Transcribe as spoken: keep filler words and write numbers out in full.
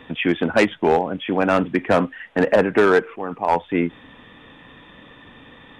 and she was in high school, and she went on to become an editor at Foreign Policy